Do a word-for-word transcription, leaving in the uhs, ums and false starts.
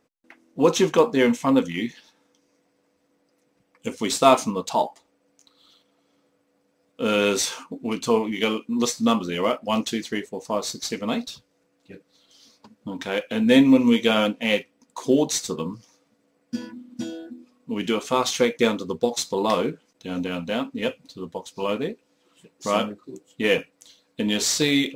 what you've got there in front of you, if we start from the top, is we're talking, you got a list of numbers there, right? One, two, three, four, five, six, seven, eight. Yep. Okay, and then when we go and add chords to them, we do a fast track down to the box below, down, down, down, yep, to the box below there, right? Yeah, and you see